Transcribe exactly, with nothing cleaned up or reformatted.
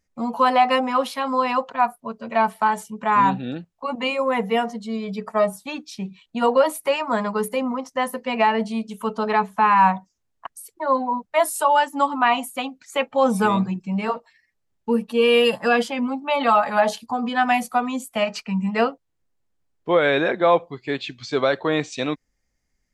Um colega meu chamou eu para fotografar, assim, para Uhum. cobrir um evento de, de CrossFit, e eu gostei, mano, eu gostei muito dessa pegada de, de fotografar, assim, o- pessoas normais sem ser posando, Sim. entendeu? Porque eu achei muito melhor, eu acho que combina mais com a minha estética, entendeu? Pô, é legal, porque, tipo, você vai conhecendo